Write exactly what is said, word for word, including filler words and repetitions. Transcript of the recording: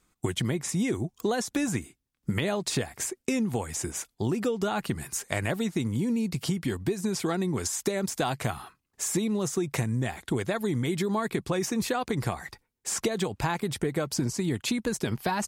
which makes you less busy. Mail checks, invoices, legal documents, and everything you need to keep your business running with Stamps dot com. Seamlessly connect with every major marketplace and shopping cart. Schedule package pickups and see your cheapest and fastest